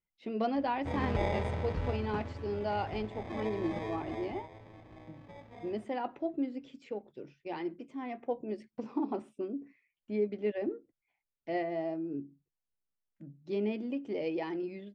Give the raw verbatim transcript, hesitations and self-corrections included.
Şimdi bana dersen e, Spotify'ını açtığında en çok hangi müzik var diye. Mesela pop müzik hiç yoktur. Yani bir tane pop müzik bulamazsın diyebilirim. Ee, Genellikle yani